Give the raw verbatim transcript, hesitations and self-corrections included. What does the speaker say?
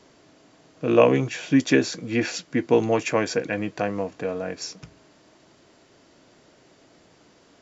allowing switches gives people more choice at any time of their lives.